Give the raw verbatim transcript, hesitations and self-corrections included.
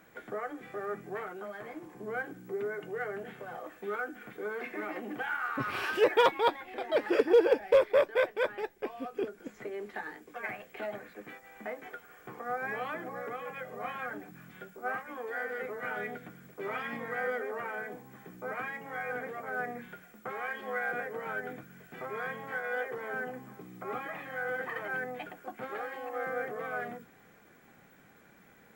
Run, bird, run. eleven. Run, bird, run. twelve. Run, bird, run. Ah! All at the same time. All right. Okay. Run, run, run, run. Run, run, run. Run, run, run. Run, run, run. Run, run, run. Run, run, run. Run, run, run. Run, run, run.